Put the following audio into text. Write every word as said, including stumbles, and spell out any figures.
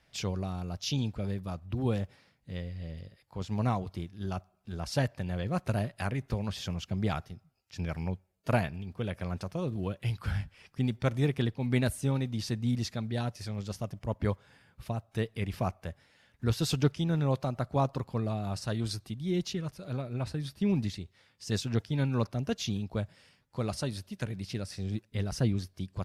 cioè la, la cinque aveva due eh, cosmonauti, la, la sette ne aveva tre, e al ritorno si sono scambiati, ce n'erano tre in quella che ha lanciato da due, e que- quindi per dire che le combinazioni di sedili scambiati sono già state proprio fatte e rifatte. Lo stesso giochino nell'ottantaquattro con la Soyuz T dieci e la, la, la Soyuz T undici, stesso giochino nell'ottantacinque con la Soyuz T tredici e la, e la Soyuz T